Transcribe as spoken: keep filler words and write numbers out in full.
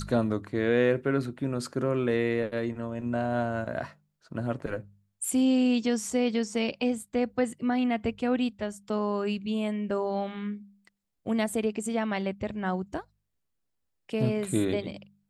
buscando qué ver, pero eso que uno scrollea y no ve nada, ah, es una jartera. Sí, yo sé, yo sé. Este, pues imagínate que ahorita estoy viendo mm, una serie que se llama El Eternauta, que Ok, es de,